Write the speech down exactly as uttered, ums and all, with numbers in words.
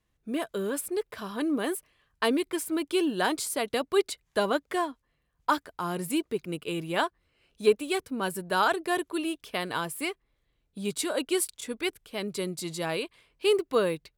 مےٚ ٲس نہٕ کھہن منٛز امہ قٕسمٕکہِ لنچ سیٹ اپٕچ توقع، اکھ عارضی پکنک ایریا ییٚتہ یتھ مزٕ دار گھر کُلی کھٮ۪ن آسہ، یہ چھ أکس چھُپتھ کھین چٮ۪ن چہ جایہ ہٕنٛدۍ پٲٹھۍ!